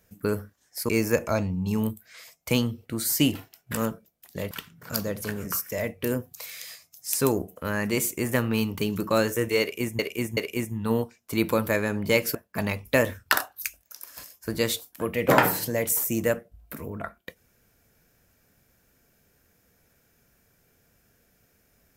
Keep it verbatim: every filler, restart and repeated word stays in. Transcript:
So is a new thing to see. Uh, that other thing is that uh, so uh, this is the main thing, because there is there is there is no three point five millimeter jack connector. So just put it off. Let's see the product.